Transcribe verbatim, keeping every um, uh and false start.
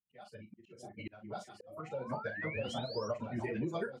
Yes, and you get you a S. The first uh, note that you don't sign up for our Russian News Daily newsletter.